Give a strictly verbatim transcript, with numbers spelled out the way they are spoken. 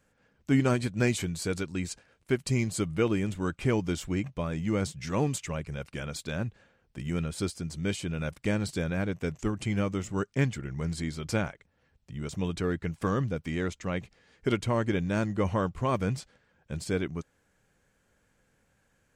The United Nations says at least fifteen civilians were killed this week by a U S drone strike in Afghanistan. The U N assistance mission in Afghanistan added that thirteen others were injured in Wednesday's attack. The U S military confirmed that the airstrike hit a target in Nangarhar province and said it was